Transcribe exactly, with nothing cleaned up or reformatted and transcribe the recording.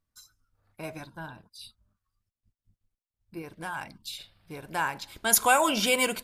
É verdade. Verdade. Verdade. Mas qual é o gênero que